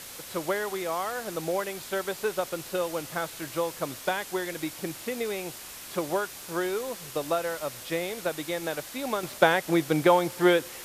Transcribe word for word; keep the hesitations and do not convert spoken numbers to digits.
to where we are in the morning services up until when Pastor Joel comes back. We're going to be continuing to work through the letter of James. I began that a few months back, and we've been going through it